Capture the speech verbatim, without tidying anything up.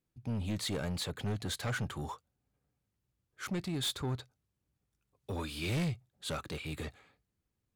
Dann hielt sie ein zerknülltes Taschentuch. »Schmidti ist tot.« »Oh je«, sagte Hegel,